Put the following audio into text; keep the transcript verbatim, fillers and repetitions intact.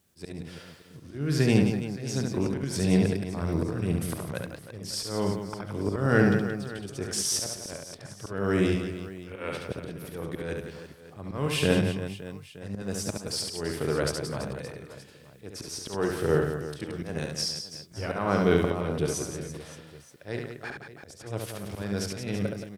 losing isn't losing if I'm learning from it. And so I've learned to just accept that temporary, ugh, that didn't feel good emotion, and then it's not a story for the rest of my day. It's a story for two minutes. Yeah. Now I move on and just, hey, I still have fun playing this game.